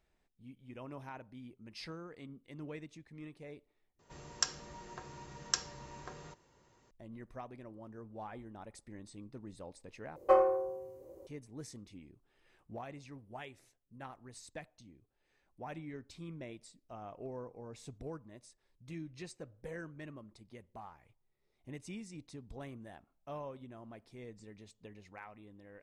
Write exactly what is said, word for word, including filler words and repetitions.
You, you don't know how to be mature in, in the way that you communicate. And you're probably going to wonder why you're not experiencing the results that you're after. Kids listen to you. Why does your wife not respect you? Why do your teammates uh, or, or subordinates do just the bare minimum to get by? And it's easy to blame them. Oh, you know, my kids, they're just they're just rowdy and they're